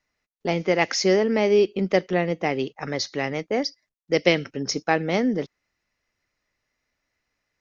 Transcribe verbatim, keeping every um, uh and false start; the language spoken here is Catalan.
La interacció del medi interplanetari amb els planetes depèn principalment del seu origen.